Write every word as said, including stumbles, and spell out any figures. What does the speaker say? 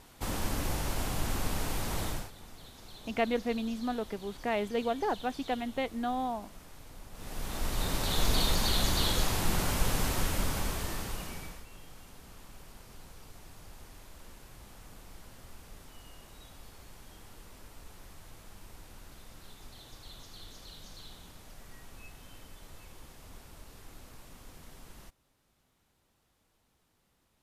En cambio el feminismo lo que busca es la igualdad, básicamente no...